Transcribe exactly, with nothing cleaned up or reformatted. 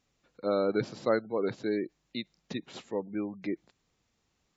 uh there's a signboard that say eat tips from Bill-Gates.